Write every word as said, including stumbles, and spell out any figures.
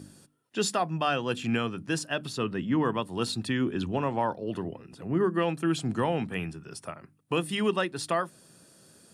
Just stopping by to let you know that this episode that you are about to listen to is one of our older ones, and we were going through some growing pains at this time. But if you would like to start